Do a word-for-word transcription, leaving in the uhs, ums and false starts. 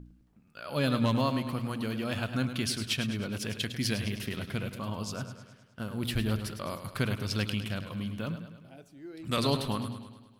Olyan a mama, amikor mondja, hogy jaj, hát nem készült semmivel, ezért csak tizenhétféle köret van hozzá. Úgyhogy ott a köret az leginkább a minden. De az otthon